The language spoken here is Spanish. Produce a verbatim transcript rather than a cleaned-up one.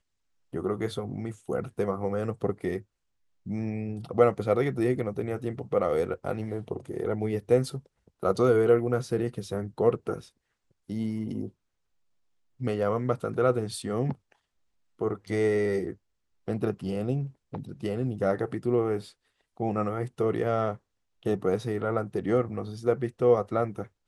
Yo creo que eso es muy fuerte, más o menos, porque, mm, bueno, a pesar de que te dije que no tenía tiempo para ver anime porque era muy extenso, trato de ver algunas series que sean cortas y me llaman bastante la atención porque me entretienen, me entretienen y cada capítulo es como una nueva historia que puede seguir a la anterior. No sé si te has visto Atlanta.